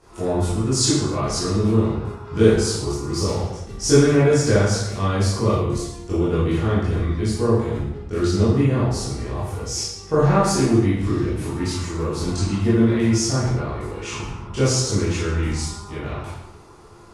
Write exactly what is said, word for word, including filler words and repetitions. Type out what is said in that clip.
Forms with the supervisor in the room. This was the result. Sitting at his desk, eyes closed. The window behind him is broken. There is nobody else in the office. Perhaps it would be prudent for researcher Rosen to be given a psych evaluation, just to make sure he's, you know,